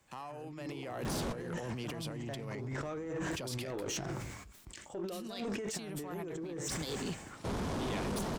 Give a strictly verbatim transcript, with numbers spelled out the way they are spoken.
How many yards or, or meters are you doing? Just kidding. خب لازم بود که چند meters maybe. Yeah.